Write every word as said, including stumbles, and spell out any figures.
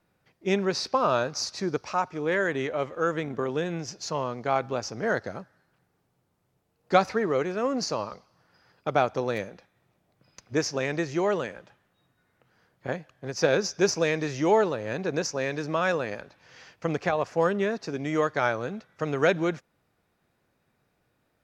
In response to the popularity of Irving Berlin's song, God Bless America, Guthrie wrote his own song about the land. This land is your land. Okay? And it says, this land is your land, and this land is my land. From the California to the New York Island, from the Redwood